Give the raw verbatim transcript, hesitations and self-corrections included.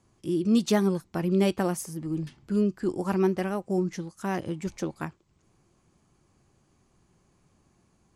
эмне жаңылык бар, эмне айта аласыз бүгүн бүгүнкү угармандарга, коомчулукка, журтчулукка?